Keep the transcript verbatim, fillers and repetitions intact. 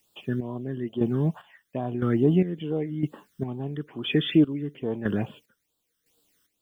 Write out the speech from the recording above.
که معامل گنو در لایه اجرایی مانند پوششی روی کرنل است.